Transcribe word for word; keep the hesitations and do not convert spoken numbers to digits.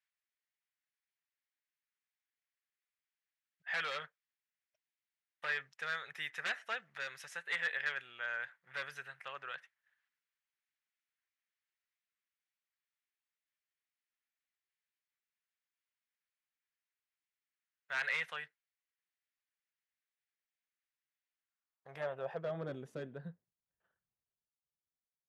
حلو أوي. طيب تمام، أنتِ تابعتِ طيب مسلسلات إيه غ غير ال The Resident لغاية دلوقتي؟ عن إيه طيب؟ جامد، أنا باحب عمومًا الstyle ده.